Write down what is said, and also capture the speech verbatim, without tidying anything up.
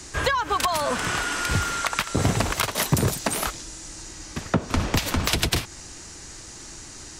Unstoppable!